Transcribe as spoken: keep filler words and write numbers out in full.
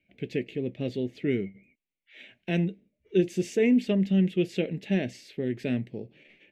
particular puzzle through. And it's the same sometimes with certain tests, for example.